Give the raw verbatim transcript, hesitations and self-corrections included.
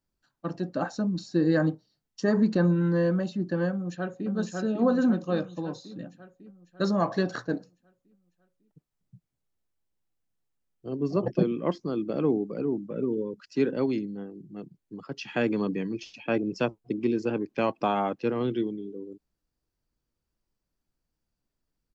ارتيتا احسن، بس يعني تشافي كان ماشي تمام ومش عارف ايه، بس هو لازم يتغير خلاص يعني، لازم العقليه تختلف. آه، بالظبط. الارسنال بقاله بقاله بقاله كتير قوي ما ما ما خدش حاجه، ما بيعملش حاجه من ساعه الجيل الذهبي بتاعه بتاع تيري هنري وال-